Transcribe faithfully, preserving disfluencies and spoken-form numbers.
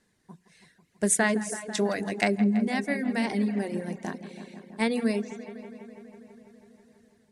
Besides Joy, like I've never met anybody like that. Anyways,